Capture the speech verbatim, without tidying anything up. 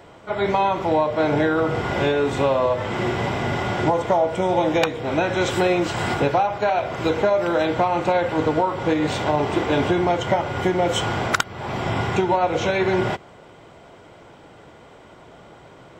Every mindful up in here is uh, what's called tool engagement. That just means if I've got the cutter in contact with the workpiece on t in too much, too much, too wide a shaving,